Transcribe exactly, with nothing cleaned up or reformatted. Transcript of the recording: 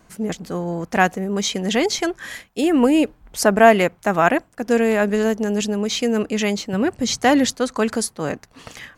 между тратами мужчин и женщин, и мы собрали товары, которые обязательно нужны мужчинам и женщинам, и посчитали, что сколько стоит.